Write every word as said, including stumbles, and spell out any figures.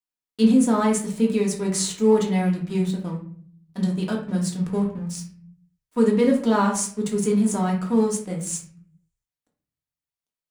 In his eyes the figures were extraordinarily beautiful, and of the utmost importance, for the bit of glass which was in his eye caused this.